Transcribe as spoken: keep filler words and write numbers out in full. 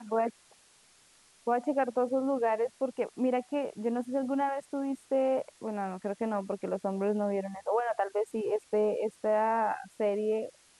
Voy a, voy a checar todos esos lugares porque mira que yo no sé si alguna vez tuviste, bueno, no creo que no, porque los hombres no vieron eso. Bueno, tal vez sí, este, esta serie